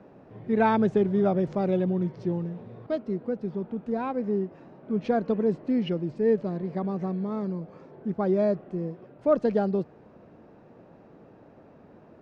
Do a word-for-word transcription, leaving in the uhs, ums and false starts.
Il rame serviva per fare le munizioni. Questi, questi sono tutti abiti di un certo prestigio, di seta, ricamata a mano, di paillette, forse gli hanno